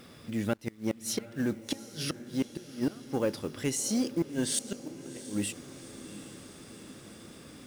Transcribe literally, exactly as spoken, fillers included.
du vingt et unième siècle, le quinze janvier deux mille un, pour être précis, une seconde révolution